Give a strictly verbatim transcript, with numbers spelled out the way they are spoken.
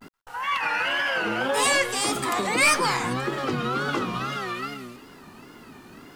This is Cartoon Network.